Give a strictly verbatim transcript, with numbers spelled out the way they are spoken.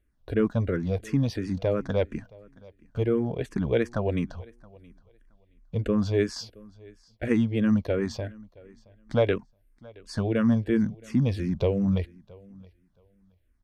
Creo que en realidad sí necesitaba terapia, pero este lugar está bonito. Entonces, ahí viene a mi cabeza, claro, seguramente sí necesitaba un,